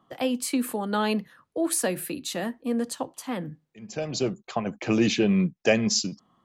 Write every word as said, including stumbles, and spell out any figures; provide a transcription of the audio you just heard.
the A two forty-nine also feature in the top ten. In terms of kind of collision density,